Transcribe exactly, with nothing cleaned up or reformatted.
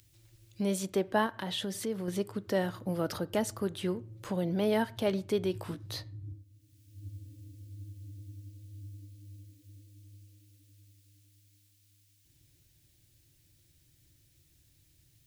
N'hésitez pas à chausser vos écouteurs ou votre casque audio pour une meilleure qualité d'écoute.